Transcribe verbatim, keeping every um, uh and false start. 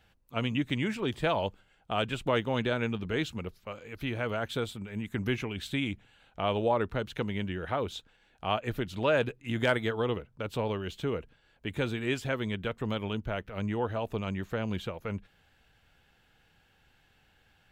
I mean, you can usually tell uh, just by going down into the basement if uh, if you have access and, and you can visually see uh, the water pipes coming into your house. Uh, if it's lead, you got to get rid of it. That's all there is to it, because it is having a detrimental impact on your health and on your family's health. And